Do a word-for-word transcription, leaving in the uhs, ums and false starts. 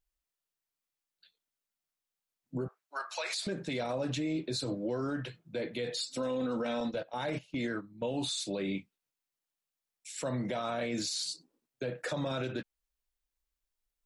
Re- replacement theology is a word that gets thrown around that I hear mostly from guys that come out of the